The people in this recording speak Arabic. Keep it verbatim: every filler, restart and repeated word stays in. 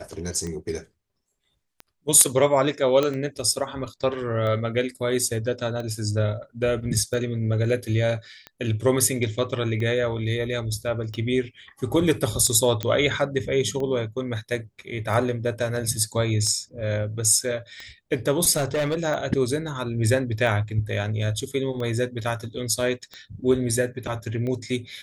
فريلانسنج وكده. بص، برافو عليك اولا ان انت الصراحه مختار مجال كويس زي الداتا اناليسيس. ده ده بالنسبه لي من المجالات اللي هي البروميسنج الفتره اللي جايه، واللي هي ليها مستقبل كبير في كل التخصصات، واي حد في اي شغل هيكون محتاج يتعلم داتا اناليسيس كويس. آه، بس آه، انت بص هتعملها، هتوزنها على الميزان بتاعك انت، يعني هتشوف ايه المميزات بتاعه الاون سايت والميزات بتاعه الريموتلي،